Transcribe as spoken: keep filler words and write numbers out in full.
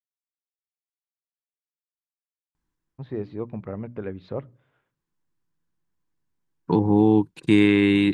Si decido comprarme el televisor. Ok,